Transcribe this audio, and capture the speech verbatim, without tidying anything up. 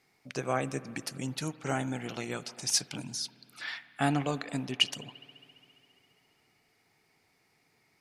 divided between two primary layout disciplines: analog and digital.